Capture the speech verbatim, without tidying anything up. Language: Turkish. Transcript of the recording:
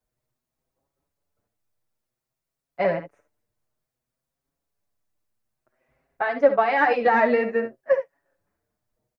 Evet. Bence bayağı ilerledin.